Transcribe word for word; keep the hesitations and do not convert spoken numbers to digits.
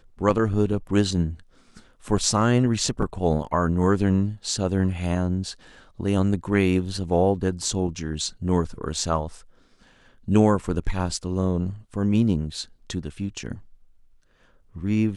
brotherhood uprisen. For sign reciprocal our northern, southern hands lay on the graves of all dead soldiers, north or south, nor for the past alone, for meanings to the future. Reeve